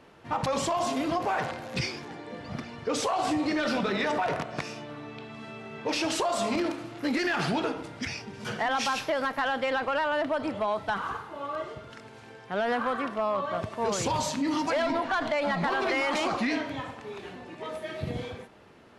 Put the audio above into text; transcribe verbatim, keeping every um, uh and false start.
Rapaz, eu sozinho, rapaz. Eu sozinho, ninguém me ajuda aí, rapaz. Oxe, eu sozinho, ninguém me ajuda. Ela bateu na cara dele, agora ela levou de volta. Ah, foi. Ela levou de volta, foi. Eu sozinho, rapaz. Eu nunca dei na cara dele. Isso aqui.